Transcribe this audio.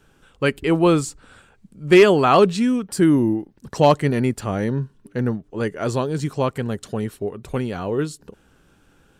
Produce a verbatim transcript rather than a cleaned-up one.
Like, it was, they allowed you to clock in any time, and like as long as you clock in like twenty-four, twenty hours,